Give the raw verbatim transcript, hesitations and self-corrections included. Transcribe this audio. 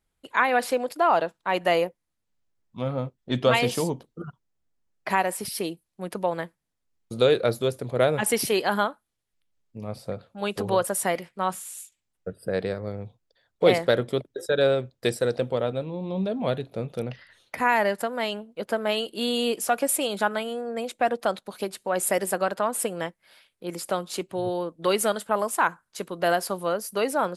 Ah, eu achei muito da hora a ideia. Aham. E tu assistiu Mas, Ruptura? cara, assisti. Muito bom, né? As dois, as duas temporadas? Assisti, aham. Nossa, Muito boa porra, essa série. Nossa. a série, ela. Pô, É. espero que a terceira, terceira temporada não, não demore tanto, né? Cara, eu também. Eu também. E só que assim, já nem, nem espero tanto, porque, tipo, as séries agora estão assim, né? Eles estão, tipo, dois anos pra lançar. Tipo, The Last of Us, dois anos.